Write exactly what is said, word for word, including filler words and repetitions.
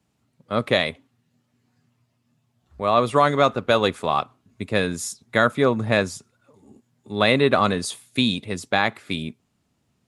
Okay. Well, I was wrong about the belly flop because Garfield has landed on his feet, his back feet,